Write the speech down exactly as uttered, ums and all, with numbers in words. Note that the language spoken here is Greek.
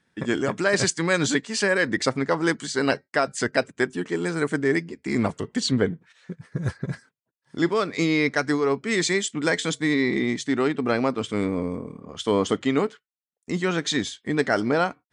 Απλά είσαι στημένος εκεί σε Reddit. Ξαφνικά βλέπεις ένα κάτι σε κάτι τέτοιο και λες ρε Φεντερίκη, τι είναι αυτό, τι συμβαίνει. Λοιπόν, η κατηγοροποίηση, τουλάχιστον στη, στη ροή των πραγμάτων στο, στο, στο keynote, είχε ως εξής. Είναι καλημέρα.